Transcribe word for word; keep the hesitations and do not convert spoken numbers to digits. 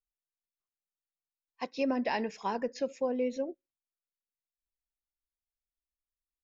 Hat jemand eine Frage zur Vorlesung?